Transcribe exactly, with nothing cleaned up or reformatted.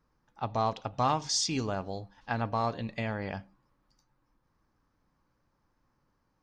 about above sea level and about in area.